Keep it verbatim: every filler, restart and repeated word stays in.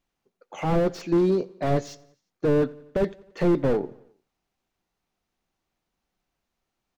quietly at the big table.